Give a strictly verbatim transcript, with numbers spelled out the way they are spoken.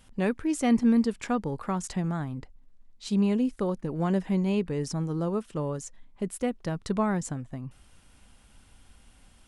No presentiment of trouble crossed her mind. She merely thought that one of her neighbors on the lower floors had stepped up to borrow something.